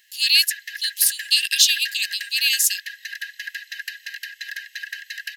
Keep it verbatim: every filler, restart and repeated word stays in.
खरीच खूप सुंदर अशी ही कादंबरी आसा.